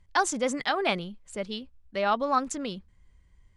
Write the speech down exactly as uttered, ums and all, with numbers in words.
"Elsie doesn't own any," said he. "They all belong to me."